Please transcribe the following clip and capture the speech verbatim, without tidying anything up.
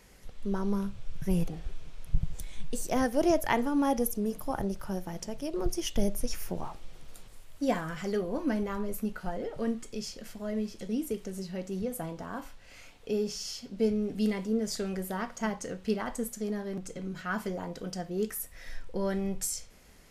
Mama reden. Ich äh, würde jetzt einfach mal das Mikro an Nicole weitergeben und sie stellt sich vor. Ja, hallo, mein Name ist Nicole und ich freue mich riesig, dass ich heute hier sein darf. Ich bin, wie Nadine es schon gesagt hat, Pilates-Trainerin im Havelland unterwegs und